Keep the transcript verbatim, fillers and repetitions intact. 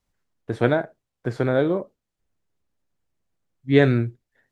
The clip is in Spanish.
¿Te suena? ¿Te suena de algo? Bien.